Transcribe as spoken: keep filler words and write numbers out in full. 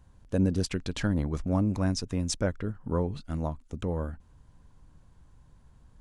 Then the district attorney, with one glance at the inspector, rose and locked the door.